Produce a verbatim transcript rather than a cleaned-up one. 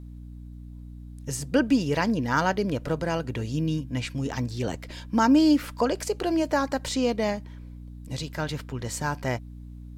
Z blbý ranní nálady mě probral kdo jiný než můj andílek. Mami, v kolik si pro mě táta přijede? Říkal, že v půl desáté.